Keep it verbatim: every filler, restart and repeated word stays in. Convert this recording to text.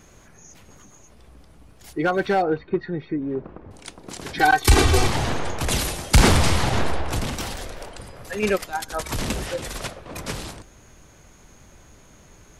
You gotta watch out, this kid's gonna shoot you. The trash people. I need a backup.